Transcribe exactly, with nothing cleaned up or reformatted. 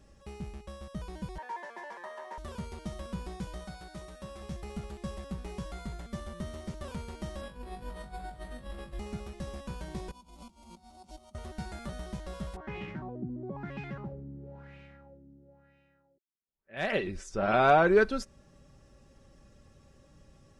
Hey, salut à tous!